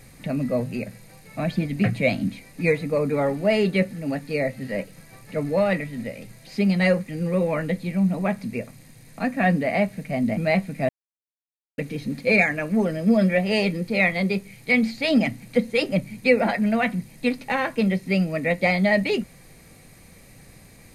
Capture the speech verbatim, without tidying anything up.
time ago here. I see the big change. Years ago, they were way different than what they are today. They're wilder today, singing out and roaring that you don't know what to be of. I call them the African, them African, like this and tearing and wool and wool their head and tearing, and they, they're singing, they're singing. They, I don't know what, they're talking to sing when they're down there big.